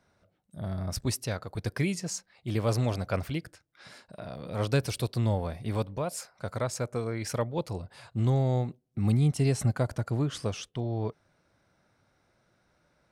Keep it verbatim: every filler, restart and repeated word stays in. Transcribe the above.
спустя какой-то кризис или, возможно, конфликт, рождается что-то новое. И вот бац, как раз это и сработало. Но мне интересно, как так вышло, что